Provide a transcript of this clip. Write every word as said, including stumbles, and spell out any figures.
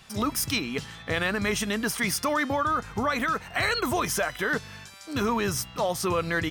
Luke Ski, an animation industry storyboarder, writer, and voice actor, who is also a nerdy